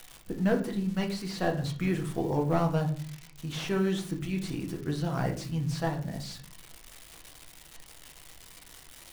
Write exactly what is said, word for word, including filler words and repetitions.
But note that he makes his sadness beautiful, or rather, he shows the beauty that resides in sadness.